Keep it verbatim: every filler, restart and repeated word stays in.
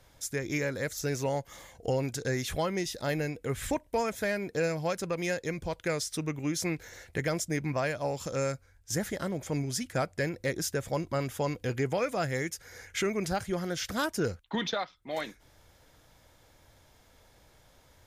der E L F-Saison und äh, ich freue mich, einen äh, Football-Fan äh, heute bei mir im Podcast zu begrüßen, der ganz nebenbei auch äh, sehr viel Ahnung von Musik hat, denn er ist der Frontmann von Revolverheld. Schönen guten Tag, Johannes Strate. Guten Tag, moin.